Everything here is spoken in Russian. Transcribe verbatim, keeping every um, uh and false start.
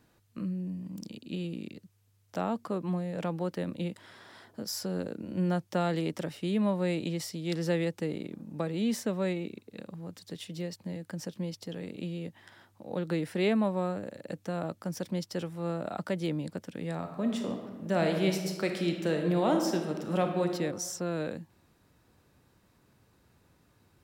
И так мы работаем и с Натальей Трофимовой, и с Елизаветой Борисовой, вот это чудесные концертмейстеры, и Ольга Ефремова, это концертмейстер в академии, которую я окончила. Да, есть какие-то нюансы вот в работе с